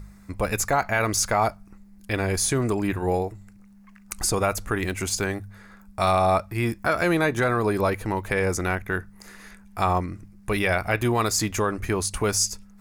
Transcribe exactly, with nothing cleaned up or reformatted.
but it's got Adam Scott, and I assume the lead role, so that's pretty interesting. Uh, he, I, I mean, I generally like him okay as an actor, um, but yeah, I do want to see Jordan Peele's twist